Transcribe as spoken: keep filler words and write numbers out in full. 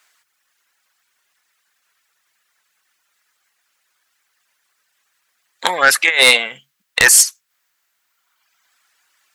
No, es que es